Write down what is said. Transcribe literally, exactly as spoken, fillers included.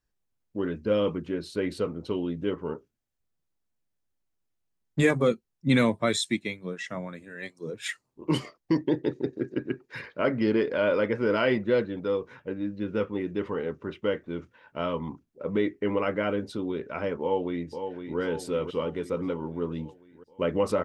were to dub or just say something totally different. Yeah, but, you know, if I speak English, I want to hear English. I get it. Uh, like I said, I ain't judging, though. It's just definitely a different perspective. Um, I made, and when I got into it, I have always, always read stuff, so I guess I never really, like, once I